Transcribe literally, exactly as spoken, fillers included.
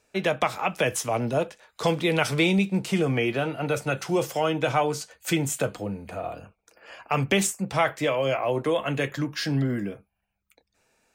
der Bach abwärts wandert, kommt ihr nach wenigen Kilometern an das Naturfreundehaus Finsterbrunnental. Am besten parkt ihr euer Auto an der Glugschen Mühle.